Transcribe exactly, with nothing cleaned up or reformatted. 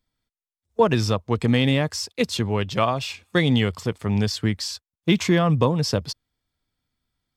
What is up, Wikimaniacs? It's your boy Josh, bringing you a clip from this week's Patreon bonus episode.